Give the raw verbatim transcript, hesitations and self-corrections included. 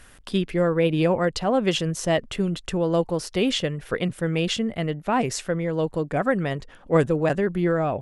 Keep your radio or television set tuned to a local station for information and advice from your local government or the Weather Bureau.